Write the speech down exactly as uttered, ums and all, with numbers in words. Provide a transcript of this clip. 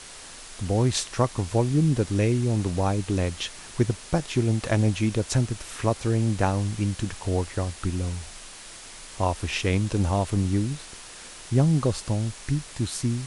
The boy struck a volume that lay on the wide ledge with a petulant energy that sent it fluttering down into the courtyard below. Half ashamed and half amused, young Gaston peeped to see